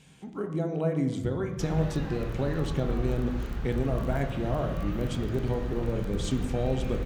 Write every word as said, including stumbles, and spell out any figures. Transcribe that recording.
A number of young ladies, very talented uh, players coming in and in our backyard. We mentioned the Good Hope Girl of uh, Sioux Falls, but